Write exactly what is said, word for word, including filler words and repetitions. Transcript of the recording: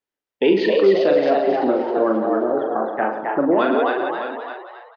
basically setting up this most for podcast. Number one,